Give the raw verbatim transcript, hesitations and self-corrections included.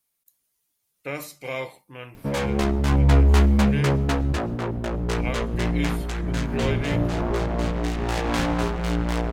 Das braucht man für Anke ist ungläubig.